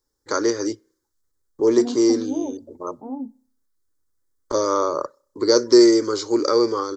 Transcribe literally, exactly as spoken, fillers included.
عليها دي. بقول انا لك ايه ال... مستنياك. اه. آه بجد مشغول قوي مع